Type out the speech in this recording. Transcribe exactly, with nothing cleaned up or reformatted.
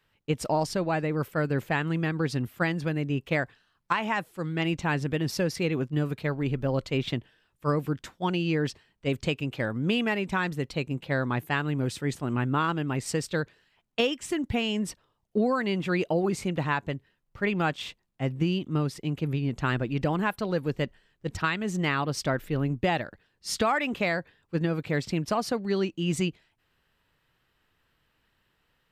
It's also why they refer their family members and friends when they need care. I have for many times. I've been associated with NovaCare Rehabilitation for over twenty years. They've taken care of me many times. They've taken care of my family, most recently my mom and my sister. Aches and pains or an injury always seem to happen pretty much at the most inconvenient time, but you don't have to live with it. The time is now to start feeling better. Starting care with NovaCare's team. It's also really easy.